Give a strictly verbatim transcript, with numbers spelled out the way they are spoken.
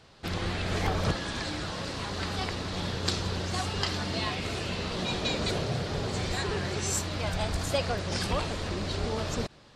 Stekker het is